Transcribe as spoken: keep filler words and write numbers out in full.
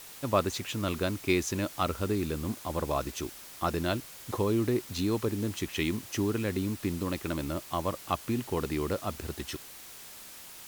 വധശിക്ഷ നൽകാൻ കേസിന് അർഹതയില്ലെന്നും അവർ വാദിച്ചു. അതിനാൽ ഖോയുടെ ജീവപര്യന്തം ശിക്ഷയും ചൂരലടിയും പിന്തുണയ്ക്കണമെന്ന് അവർ അപ്പീൽ കോടതിയോട് അഭ്യർത്ഥിച്ചു.